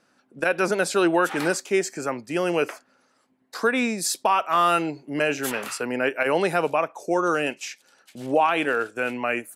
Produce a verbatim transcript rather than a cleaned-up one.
That doesn't necessarily work in this case because I'm dealing with pretty spot on measurements. I mean, I, I only have about a quarter inch wider than my